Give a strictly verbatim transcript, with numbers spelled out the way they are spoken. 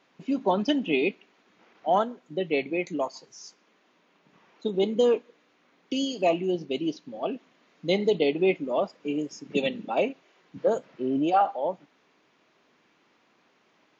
if you concentrate on the deadweight losses, so when the t value is very small, then the deadweight loss is given by the area of